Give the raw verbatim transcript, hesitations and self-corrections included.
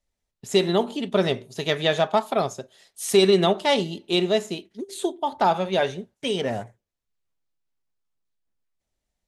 Se ele não quer, por exemplo, você quer viajar para a França. Se ele não quer ir, ele vai ser insuportável a viagem inteira.